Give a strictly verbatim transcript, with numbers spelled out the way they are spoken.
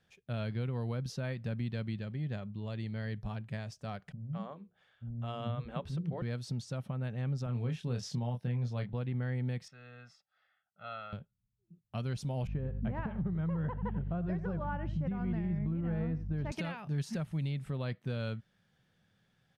Uh, go to our website, w w w dot bloody married podcast dot com. Um, help support. We have some stuff on that Amazon wish list. Small things like Bloody Mary mixes, uh, other small shit. Yeah. I can't remember. Uh, there's, there's like a lot of shit D V Ds, on there. Blu-rays. You know, there's check stuff. It out. There's stuff we need for like the